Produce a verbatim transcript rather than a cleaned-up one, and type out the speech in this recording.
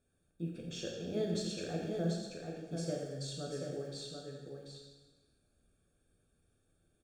You can shut me in, sister Agatha, sister Agatha, he said in a smothered voice, smothered voice.